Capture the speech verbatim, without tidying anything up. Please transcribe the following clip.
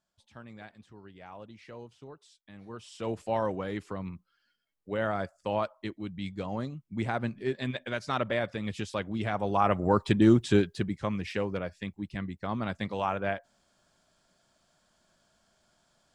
turning that into a reality show of sorts. And we're so far away from where I thought it would be going. We haven't, and that's not a bad thing. It's just like we have a lot of work to do to to become the show that I think we can become. And I think a lot of that